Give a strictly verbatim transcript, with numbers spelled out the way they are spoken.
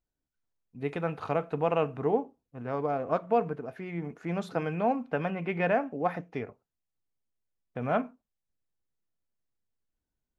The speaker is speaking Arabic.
دي كده انت خرجت بره البرو اللي هو بقى الاكبر، بتبقى في في نسخه منهم تمانية جيجا رام و1 تيرا. تمام.